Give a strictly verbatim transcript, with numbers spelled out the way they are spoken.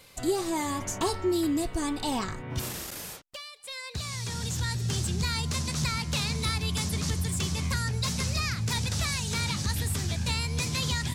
Ihr hört Acme Nippon Air.